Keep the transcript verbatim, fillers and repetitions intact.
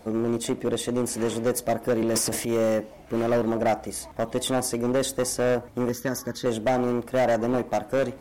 în municipiul Reședință de Județ parcările să fie până la urmă gratis. Poate cineva se gândește să investească acești bani în crearea de noi parcări,